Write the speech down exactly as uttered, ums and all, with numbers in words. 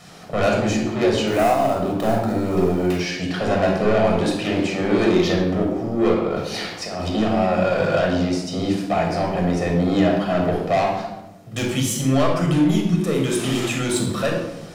Voilà, je me suis pris à ce jeu-là, d'autant que euh, je suis très amateur de spiritueux et j'aime beaucoup euh, servir euh, un digestif, par exemple, à mes amis après un bon repas. Depuis six mois, plus de mille bouteilles de spiritueux sont prêtes.